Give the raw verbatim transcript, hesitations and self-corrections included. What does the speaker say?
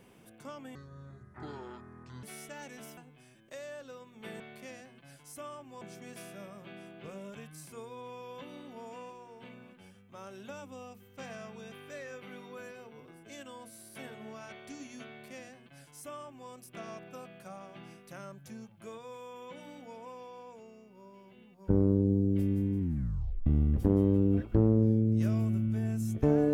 coming satisfied element care someone trisome, but it's so my love affair with everywhere was innocent. Why do you care? Someone start the car, time to go. You're the best.